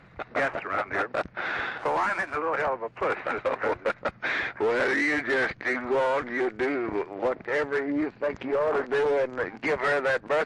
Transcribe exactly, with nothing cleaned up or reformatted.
gets around here. So I'm in a little hell of a push, Mister President. Well, you just go on, you do whatever you think you ought to do and give her that bus